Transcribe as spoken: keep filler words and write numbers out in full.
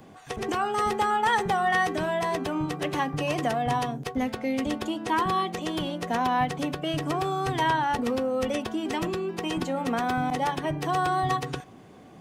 दौड़ा दौड़ा दौड़ा दौड़ा दुम उठाके दौड़ा, लकड़ी की काठी काठी पे घोड़ा, घोड़े की दम पे जो मारा हथौड़ा।